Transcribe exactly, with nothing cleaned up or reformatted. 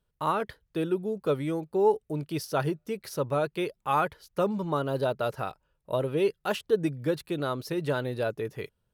आठ तेलुगु कवियों को उनकी साहित्यिक सभा के आठ स्तंभ माना जाता था और वे अष्टदिग्गज के नाम से जाने जाते थे।